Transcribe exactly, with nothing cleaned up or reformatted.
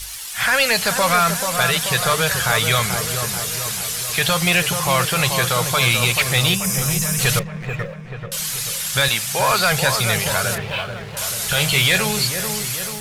همین اتفاق هم برای کتاب خیام میفته. کتاب میره تو کارتون کتاب‌های یک پنی کتاب، ولی بازم کسی نمیخره تا اینکه یه روز